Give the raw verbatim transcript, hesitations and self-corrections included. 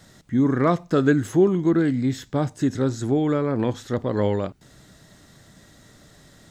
Più ratta del folgore gli spazi trasvola la nostra parola.